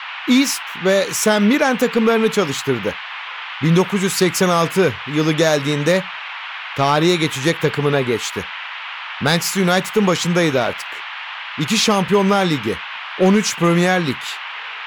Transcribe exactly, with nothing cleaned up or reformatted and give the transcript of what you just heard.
East ve Saint Mirren takımlarını çalıştırdı. bin dokuz yüz seksen altı yılı geldiğinde tarihe geçecek takımına geçti. Manchester United'ın başındaydı artık. İki Şampiyonlar Ligi, on üç Premier Lig,